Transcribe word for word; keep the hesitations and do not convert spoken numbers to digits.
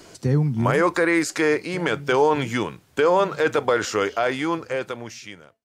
Мое корейское имя Теон Юн. Теон — это большой, а Юн — это мужчина.